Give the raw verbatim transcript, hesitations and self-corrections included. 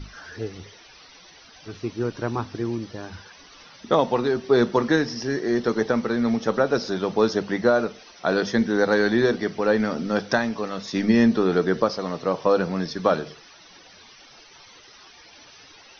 No sé qué otra más pregunta. No, ¿por qué, ¿por qué decís esto que están perdiendo mucha plata? ¿Se lo podés explicar al oyente de Radio Líder que por ahí no, no está en conocimiento de lo que pasa con los trabajadores municipales?